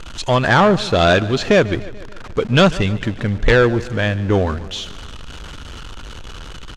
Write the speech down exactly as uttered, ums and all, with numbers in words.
on our side was heavy, but nothing to compare with Van Dorn's.